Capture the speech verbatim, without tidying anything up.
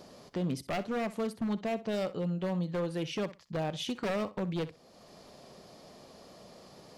Temis patru a fost mutată în două mii douăzeci și opt, dar și că obiect